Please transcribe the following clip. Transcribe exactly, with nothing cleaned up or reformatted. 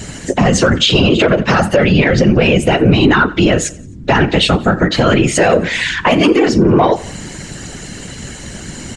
has sort of changed over the past thirty years in ways that may not be as beneficial for fertility. So I think there's multiple